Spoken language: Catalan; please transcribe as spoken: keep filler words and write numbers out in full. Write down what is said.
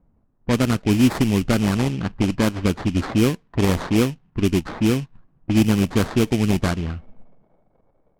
Poden acollir simultàniament activitats d'exhibició, creació, producció i dinamització comunitària.